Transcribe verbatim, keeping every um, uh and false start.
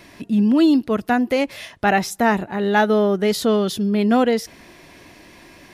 y muy importante para estar al lado de esos menores.